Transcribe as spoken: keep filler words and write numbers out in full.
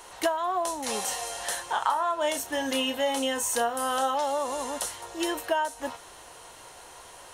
gold. I always believe in your soul. You've got the